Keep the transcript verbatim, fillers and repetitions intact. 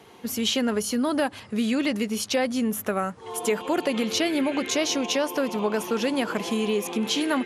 Священного Синода в июле две тысячи одиннадцатого. С тех пор тагильчане могут чаще участвовать в богослужениях архиерейским чином